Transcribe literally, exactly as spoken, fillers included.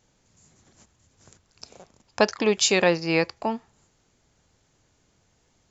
подключи розетку